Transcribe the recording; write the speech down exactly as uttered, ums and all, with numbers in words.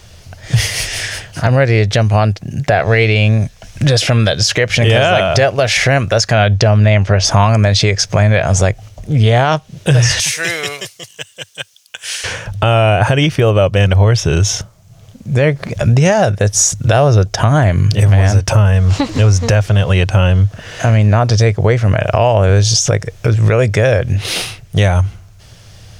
I'm ready to jump on that rating just from that description. Because yeah. like Detlef Shrimp, that's kind of a dumb name for a song. And then she explained it. I was like, yeah, that's true. uh, how do you feel about Band of Horses? They're yeah, that's that was a time. It man. was a time. It was definitely a time. I mean, not to take away from it at all. It was just like it was really good. Yeah.